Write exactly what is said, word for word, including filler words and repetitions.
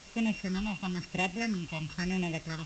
Coneixement és demostrable mitjançant una declaració